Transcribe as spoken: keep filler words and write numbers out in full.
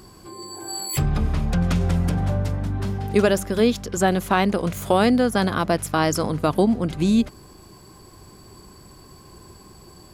Über das Gericht, seine Feinde und Freunde, seine Arbeitsweise und warum und wie